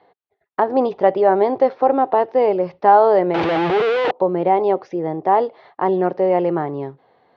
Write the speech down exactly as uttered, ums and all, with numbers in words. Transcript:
Administrativamente forma parte del estado de Mecklemburgo-Pomerania Occidental, al norte de Alemania.